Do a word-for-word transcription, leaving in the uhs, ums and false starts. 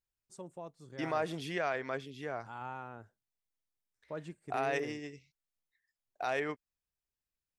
São fotos Imagem reais? de I A, imagem de I A. Ah, pode crer. Aí, aí eu